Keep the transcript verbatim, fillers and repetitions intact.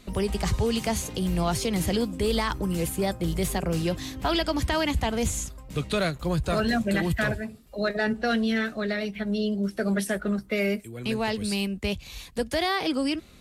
Políticas Públicas e Innovación en Salud de la Universidad del Desarrollo. Paula, ¿cómo está? Buenas tardes. Doctora, ¿cómo está? Hola, buenas tardes. Hola, Antonia. Hola, Benjamín. Gusto conversar con ustedes. Igualmente. Igualmente. Pues. Doctora, el gobierno